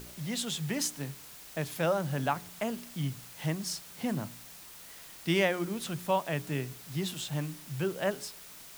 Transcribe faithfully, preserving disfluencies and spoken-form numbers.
Jesus vidste, at faderen havde lagt alt i hans hænder. Det er jo et udtryk for, at Jesus han ved alt.